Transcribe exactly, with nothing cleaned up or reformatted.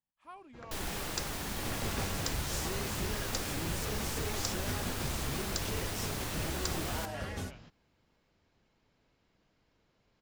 How do y'all